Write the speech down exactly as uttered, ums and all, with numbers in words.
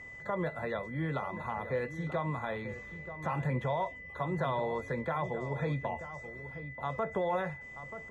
今日係由於南下嘅資金係暫停咗，咁就成交好稀薄。啊不過咧，